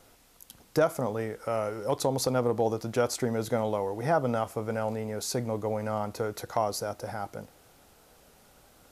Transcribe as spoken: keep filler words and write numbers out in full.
definitely, uh, it's almost inevitable that the jet stream is going to lower. We have enough of an El Nino signal going on to, to cause that to happen.